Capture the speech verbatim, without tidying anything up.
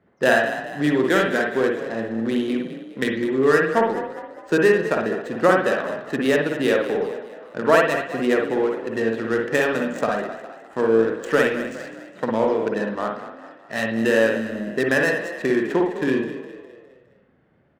that we were going backwards and we maybe we were in trouble. So they decided to drive down to the end of the airport, and right next to the airport there's a repairment site for trains from all over Denmark, and um, they managed to talk to